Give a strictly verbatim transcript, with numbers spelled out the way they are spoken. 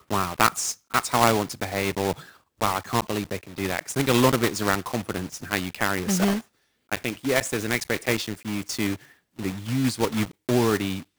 wow, that's that's how I want to behave, or wow, I can't believe they can do that. Because I think a lot of it is around confidence and how you carry yourself. Mm-hmm. I think, yes, there's an expectation for you to, you know, use what you've already